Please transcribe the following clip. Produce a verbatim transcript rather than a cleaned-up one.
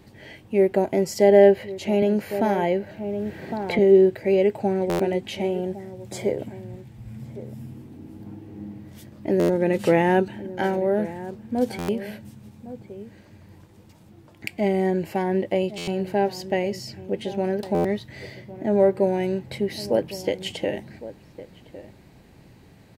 You're going, instead of chaining five to create a corner, we're going to chain two. And then we're going to grab our motif and find a chain five space, which is one of the corners, and we're going to slip stitch to it.